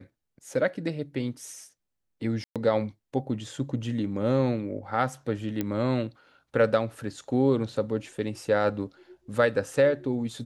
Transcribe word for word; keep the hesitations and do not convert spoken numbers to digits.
Será que de repente s- eu jogar um pouco de suco de limão ou raspas de limão para dar um frescor, um sabor diferenciado, vai dar certo? Ou isso